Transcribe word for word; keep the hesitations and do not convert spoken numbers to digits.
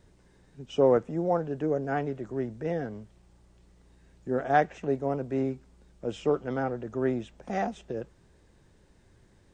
So if you wanted to do a ninety degree bend, you're actually going to be a certain amount of degrees past it